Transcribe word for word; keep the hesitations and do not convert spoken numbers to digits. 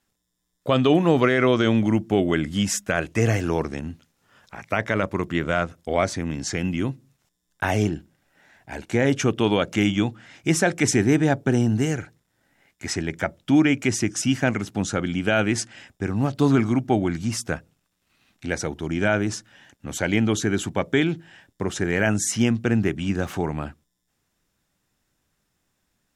Cuando un obrero de un grupo huelguista altera el orden, ataca la propiedad o hace un incendio, a él, al que ha hecho todo aquello, es al que se debe aprehender, que se le capture y que se exijan responsabilidades, pero no a todo el grupo huelguista. Y las autoridades, no saliéndose de su papel, procederán siempre en debida forma.